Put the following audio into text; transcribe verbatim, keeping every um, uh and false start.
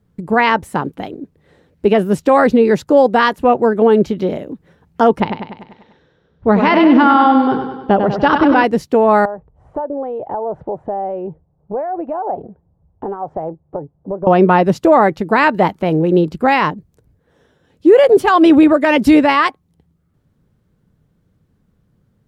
to grab something. Because the store is near your school, that's what we're going to do. Okay. We're, we're heading home, but we're stopping by the store. Suddenly, Ellis will say, where are we going? And I'll say, we're, we're going by the store to grab that thing we need to grab. You didn't tell me we were going to do that.